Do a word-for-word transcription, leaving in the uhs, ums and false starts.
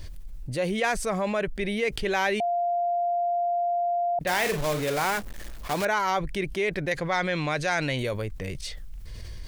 जहियासँ हमर प्रिय खिलाड़ी रिटायर भऽ गेला हमरा आब क्रिकेट देखबामे मजा नहि अबैत अछि।